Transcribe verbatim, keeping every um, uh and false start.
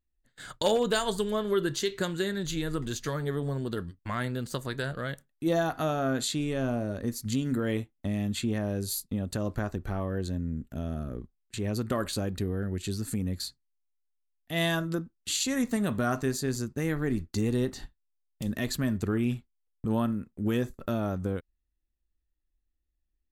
Oh, that was the one where the chick comes in and she ends up destroying everyone with her mind and stuff like that, right? Yeah, uh, she, uh, it's Jean Grey, and she has, you know, telepathic powers, and uh, she has a dark side to her, which is the Phoenix. And the shitty thing about this is that they already did it in X-Men three, the one with uh, the